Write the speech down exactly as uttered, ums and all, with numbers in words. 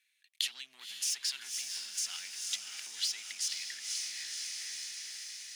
killing more than six hundred people inside due to poor safety standards.